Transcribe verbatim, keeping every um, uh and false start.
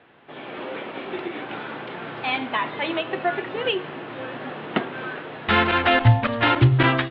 And that's how you make the perfect smoothie.